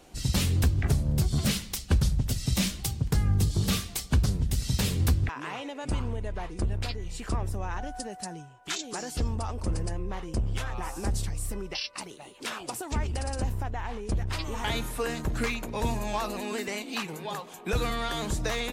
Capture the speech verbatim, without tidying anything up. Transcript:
I ain't never been with a baddie, with a baddie. She calm, so I added to the tally. Madison, but I'm calling her Maddie. Like Madge try send me the addy. What's a right, then I left at the alley. Right foot creep, oh, I'm walking with that heater. Look around, stay.